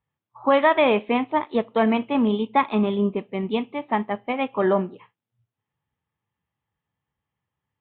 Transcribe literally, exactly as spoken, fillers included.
Juega de defensa y actualmente milita en el Independiente Santa Fe de Colombia.